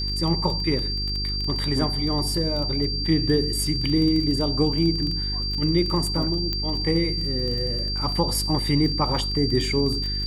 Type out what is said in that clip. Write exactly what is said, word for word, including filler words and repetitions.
C'est encore pire. Entre les influenceurs, les pubs ciblés, les algorithmes, on est constamment tenté, euh, à force, on finit par acheter des choses